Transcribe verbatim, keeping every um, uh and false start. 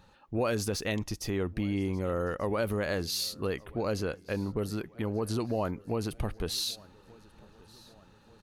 what is this entity or being or, or whatever it is? Like, what is it? And what does it, you know, what does it want? What is its purpose?